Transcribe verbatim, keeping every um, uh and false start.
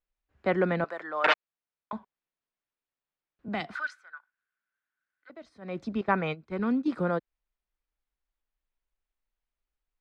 Perlomeno per loro. Beh, forse no. Le persone tipicamente non dicono